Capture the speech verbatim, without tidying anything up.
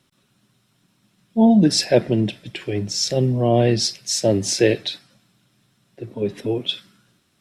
"All this happened between sunrise and sunset," the boy thought.